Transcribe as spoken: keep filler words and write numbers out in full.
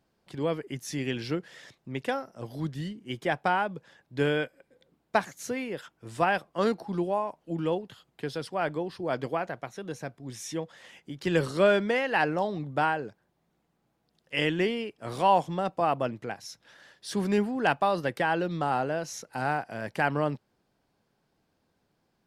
qui doivent étirer le jeu. Mais quand Rudy est capable de partir vers un couloir ou l'autre, que ce soit à gauche ou à droite, à partir de sa position, et qu'il remet la longue balle, elle est rarement pas à bonne place. Souvenez-vous, la passe de Callum Malless à euh, Cameron